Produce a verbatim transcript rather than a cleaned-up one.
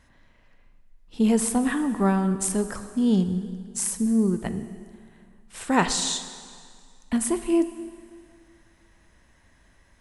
He has somehow grown so clean, smooth, and fresh, as if he'd